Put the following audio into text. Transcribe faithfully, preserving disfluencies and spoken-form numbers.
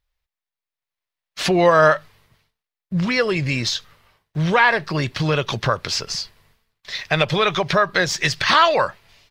for really these radically political purposes. And the political purpose is power.